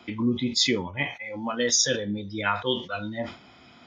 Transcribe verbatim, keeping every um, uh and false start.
Deglutizione è un malessere mediato dal nervo